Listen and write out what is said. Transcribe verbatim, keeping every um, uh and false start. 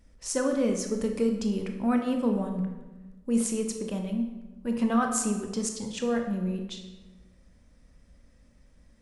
So it is with a good deed or an evil one. We see its beginning. We cannot see what distant shore it may reach.